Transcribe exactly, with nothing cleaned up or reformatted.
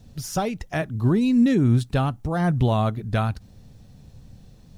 site at green news dot brad blog dot com.